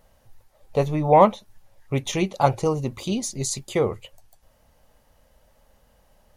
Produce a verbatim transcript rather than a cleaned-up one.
That we won't retreat until the peace is secured.